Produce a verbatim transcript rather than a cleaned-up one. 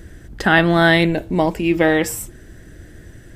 timeline, multiverse